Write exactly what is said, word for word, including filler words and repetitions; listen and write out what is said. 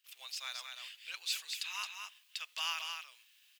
one side out, but it was from top to bottom.